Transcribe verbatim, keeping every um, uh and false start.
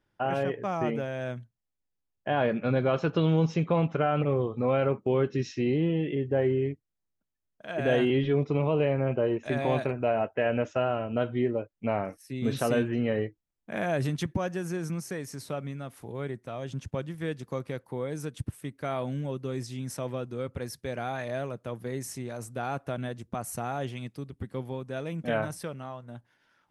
A Ai, Chapada, sim. é. É, o negócio é todo mundo se encontrar no, no aeroporto em si e daí, e daí É, ir junto no rolê, né? Daí se é, encontra da- até nessa, na vila, na, no sim, sim. chalezinho aí. É, a gente pode, às vezes, não sei, se sua mina for e tal, a gente pode ver de qualquer coisa, tipo, ficar um ou dois dias em Salvador pra esperar ela, talvez se as datas, né, de passagem e tudo, porque o voo dela é É, internacional, né?